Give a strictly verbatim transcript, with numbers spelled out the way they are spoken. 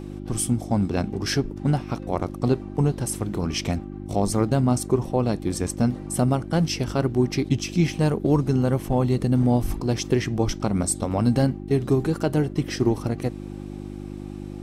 Tursunxon bilan urushib, uni haqorat qilib, uni tasvirga olishgan. Hozirda mazkur holat yuzasidan Samarqand shahar bo'yicha ichki ishlar organlari faoliyatini muvofiqlashtirish boshqarmasi tomonidan tergovga qadar tekshiruv harakat